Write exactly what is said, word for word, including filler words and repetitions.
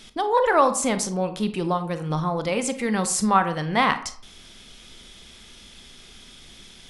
No wonder old Samson won't keep you longer than the holidays if you're no smarter than that.